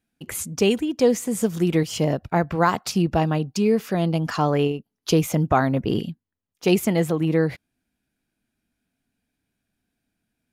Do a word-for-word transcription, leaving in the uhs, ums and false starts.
Daily Doses of Leadership are brought to you by my dear friend and colleague, Jason Barnaby. Jason is a leader